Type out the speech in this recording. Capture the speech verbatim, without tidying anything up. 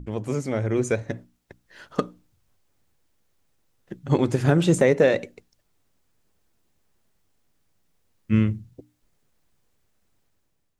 البطاطس مهروسة. وما تفهمش ساعتها. امم